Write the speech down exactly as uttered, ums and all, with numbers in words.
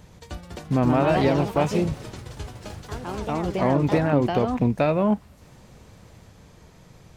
Mamada, ya no es fácil. Aún tiene autoapuntado.